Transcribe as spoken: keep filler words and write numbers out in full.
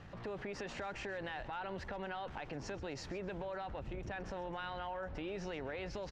up to a piece of structure and that bottom's coming up, I can simply speed the boat up a few tenths of a mile an hour to easily raise those